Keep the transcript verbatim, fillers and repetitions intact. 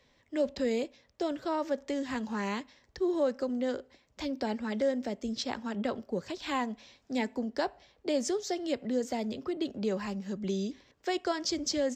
nộp thuế, tồn kho vật tư hàng hóa, thu hồi công nợ, thanh toán hóa đơn và tình trạng hoạt động của khách hàng, nhà cung cấp để giúp doanh nghiệp đưa ra những quyết định điều hành hợp lý. Vậy còn chần chờ